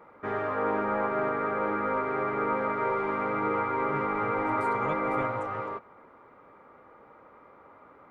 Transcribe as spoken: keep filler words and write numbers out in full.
استغربت فعلا ساعتها.